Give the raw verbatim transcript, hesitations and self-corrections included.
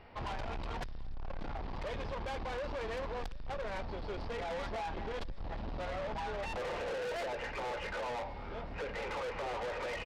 They just went back by this way, they were going to the other axis, so stay yeah, we're back. Good. Sorry, I'll call. fifteen twenty-five West Main